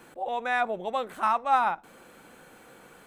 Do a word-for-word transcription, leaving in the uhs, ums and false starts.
พ่อแม่ผมก็บังคับอ่ะ